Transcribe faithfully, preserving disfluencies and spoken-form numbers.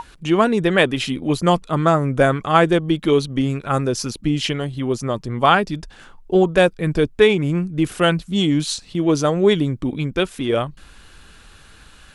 Giovanni de' Medici was not among them either because, being under suspicion, he was not invited, or that, entertaining different views, he was unwilling to interfere.